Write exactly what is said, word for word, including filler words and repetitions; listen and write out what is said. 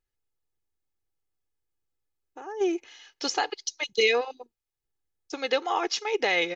Aí, tu sabe que tu me deu, tu me deu uma ótima ideia.